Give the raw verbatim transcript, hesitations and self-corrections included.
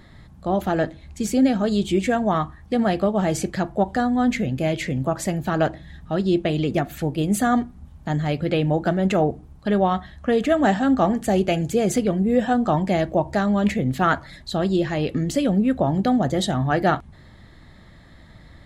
嗰個法律至少你可以主張話，因為嗰個係涉及國家安全嘅全國性法律，可以被列入附件三。但係佢哋冇咁樣做，佢哋話佢哋將為香港制定只係適用於香港嘅國家安全法，所以係唔適用於廣東或者上海㗎。